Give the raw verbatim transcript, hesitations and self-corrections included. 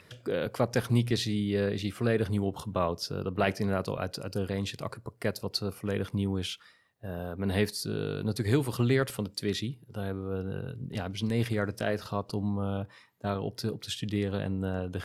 Uh, qua techniek is hij, uh, is hij volledig nieuw opgebouwd. Uh, dat blijkt inderdaad al uit, uit de range, het accupakket wat uh, volledig nieuw is. Uh, men heeft uh, natuurlijk heel veel geleerd van de Twizy. Daar hebben we uh, ja, hebben ze negen jaar de tijd gehad om uh, daar op te, op te studeren en uh, de